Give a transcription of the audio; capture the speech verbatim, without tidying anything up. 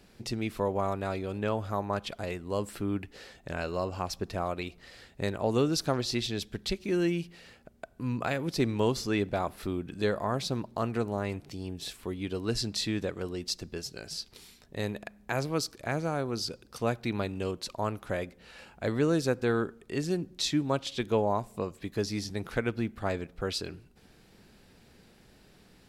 to me for a while now, you'll know how much I love food and I love hospitality. And although this conversation is particularly, I would say mostly about food, there are some underlying themes for you to listen to that relates to business. And as was as I was collecting my notes on Craig, I realized that there isn't too much to go off of because he's an incredibly private person.